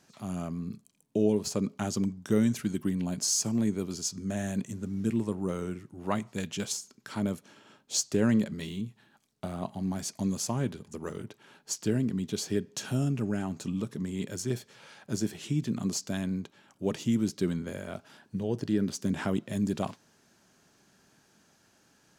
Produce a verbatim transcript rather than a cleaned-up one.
um, all of a sudden, as I'm going through the green light, suddenly there was this man in the middle of the road, right there, just kind of staring at me uh, on my on the side of the road, staring at me. Just he had turned around to look at me as if as if he didn't understand what he was doing there, nor did he understand how he ended up